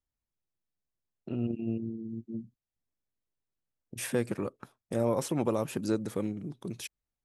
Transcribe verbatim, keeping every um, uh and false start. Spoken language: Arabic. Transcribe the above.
مم، مش فاكر لا. يعني أنا اصلا ما بلعبش بزد فما كنتش